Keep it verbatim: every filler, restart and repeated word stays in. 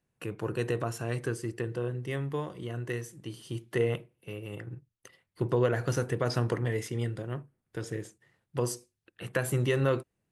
que por qué te pasa esto si en todo el tiempo y antes dijiste eh, que un poco las cosas te pasan por merecimiento, ¿no? Entonces, vos estás sintiendo